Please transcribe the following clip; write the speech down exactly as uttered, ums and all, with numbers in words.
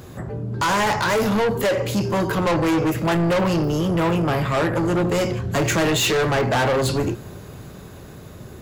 I, I hope that people come away with, one, knowing me, knowing my heart a little bit. I try to share my battles with